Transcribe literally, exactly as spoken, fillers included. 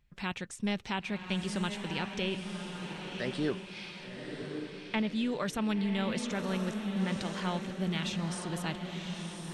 Patrick Smith. Patrick, thank you so much for the update. Thank you. And if you or someone you know is struggling with mental health, the National Suicide